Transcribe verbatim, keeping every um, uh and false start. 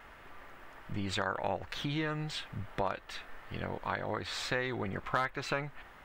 These are all key-ins, but you know, I always say when you're practicing,